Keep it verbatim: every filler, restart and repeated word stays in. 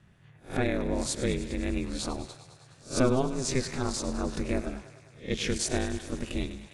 fail or succeed in any result. So long as his castle held together, it should stand for the king.